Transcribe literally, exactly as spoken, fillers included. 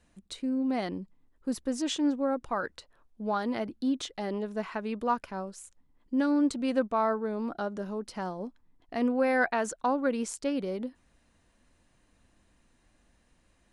two men, whose positions were apart, one at each end of the heavy blockhouse, known to be the bar-room of the hotel, and where, as already stated,